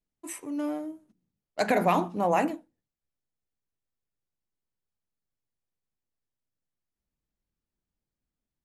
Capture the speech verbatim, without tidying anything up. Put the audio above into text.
Na, a carvão, na lenha.